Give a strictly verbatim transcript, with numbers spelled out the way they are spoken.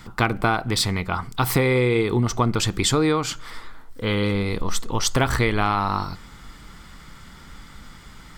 Carta de Séneca. Hace unos cuantos episodios eh, os, os traje la